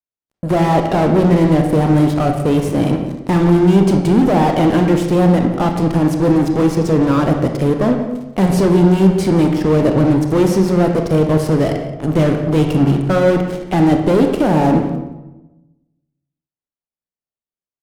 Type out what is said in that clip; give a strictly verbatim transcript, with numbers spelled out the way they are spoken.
that uh, women and their families are facing. And we need to do that and understand that oftentimes women's voices are not at the table. And so we need to make sure that women's voices are at the table so that they can be heard and that they can